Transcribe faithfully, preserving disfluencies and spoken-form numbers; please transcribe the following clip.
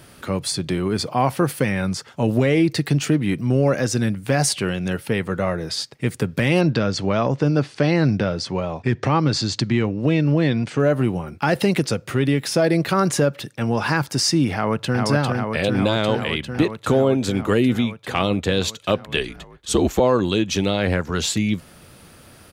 hopes to do is offer fans a way to contribute more as an investor in their favorite artist. If the band does well, then the fan does well. It promises to be a win-win for everyone. I think it's a pretty exciting concept, and we'll have to see how it turns out. And now a Bitcoins and Gravy contest update. So far, Lidge and I have received